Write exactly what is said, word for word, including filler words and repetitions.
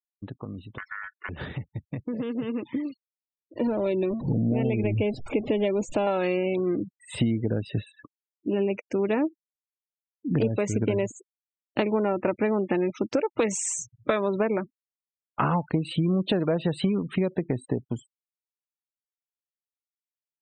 con mis Bueno, me alegra que, que te haya gustado eh, sí, gracias. la lectura. Gracias, y pues si gracias. tienes alguna otra pregunta en el futuro, pues podemos verla. Ah, ok, sí, muchas gracias. Sí, fíjate que este, pues